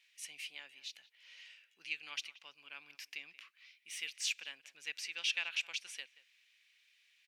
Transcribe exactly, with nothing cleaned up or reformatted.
sem fim à vista. O diagnóstico pode demorar muito tempo e ser desesperante, mas é possível chegar à resposta certa.